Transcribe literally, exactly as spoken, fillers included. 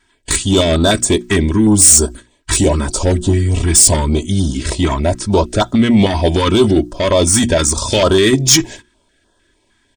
خیانت امروز، خیانت‌های رسانه‌ای، خیانت با طعم ماهواره و پارازیت از خارج